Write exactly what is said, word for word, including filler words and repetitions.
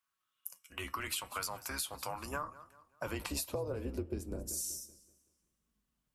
Les collections présentées sont en lien avec l'histoire de la ville de Pézenas.